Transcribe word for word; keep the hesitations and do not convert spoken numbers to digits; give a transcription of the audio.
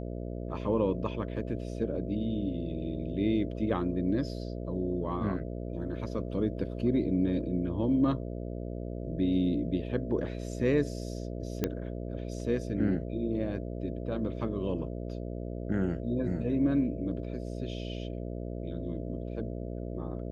أحاول أوضّح لك حتّة السرقة دي ليه بتيجي عند الناس أو ع إمم. يعني حسب طريقة تفكيري إن إن هُم بي بيحبّوا إحساس السرقة، إحساس إن إمم. هي ت بتعمل حاجة غلط. إمم، في ناس إمم. دايمًا ما بتحسّش يعني ما بتحب مع